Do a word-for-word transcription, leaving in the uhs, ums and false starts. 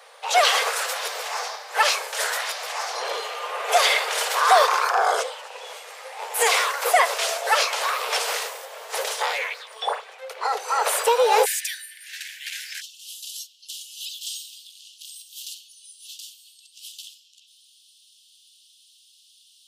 Steady as stone.